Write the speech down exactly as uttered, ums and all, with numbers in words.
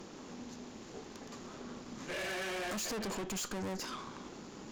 А что ты хочешь сказать?